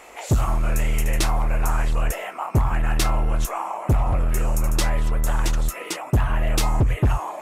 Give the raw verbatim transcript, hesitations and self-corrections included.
Some believe in all the lies, but in my mind I know what's wrong. All of human race would die, trust me on that, it won't be long.